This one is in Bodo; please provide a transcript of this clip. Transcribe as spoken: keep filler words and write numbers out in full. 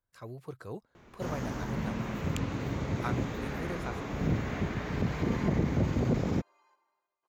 खाबुफोरखौ फोरमायनो हागोन नामा? आं बेखौ रोखा खालामगोन।